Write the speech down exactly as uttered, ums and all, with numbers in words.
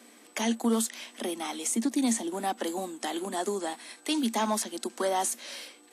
cálculos renales. Si tú tienes alguna pregunta, alguna duda, te invitamos a que tú puedas